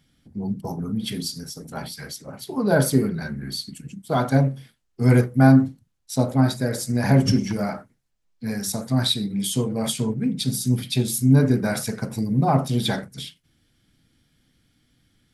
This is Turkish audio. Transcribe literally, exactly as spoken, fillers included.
bunun programı içerisinde satranç dersi varsa o derse yönlendirirsin çocuk. Zaten öğretmen satranç dersinde her çocuğa e, satrançla ilgili sorular sorduğu için sınıf içerisinde de derse katılımını artıracaktır.